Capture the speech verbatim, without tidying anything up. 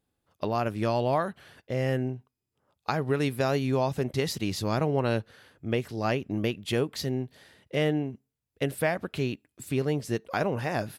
A lot of y'all are, and I really value authenticity, so I don't want to make light and make jokes and and and fabricate feelings that I don't have.